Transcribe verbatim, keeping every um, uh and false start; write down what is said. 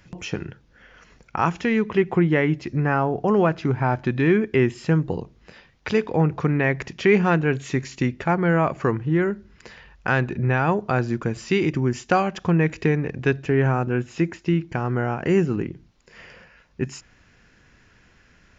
option. After you click create, now all what you have to do is simple. Click on connect three hundred sixty camera from here, and now as you can see it will start connecting the three hundred sixty camera easily. It's